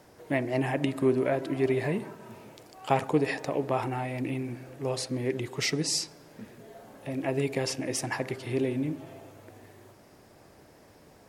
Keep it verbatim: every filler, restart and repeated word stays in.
macnaha dhiigoodu aad u yar yahay qaarkood xitaa u baahnayeen in loo sameeyo dhiig ku shubis in adeegaasna aysan xagga ka helaynin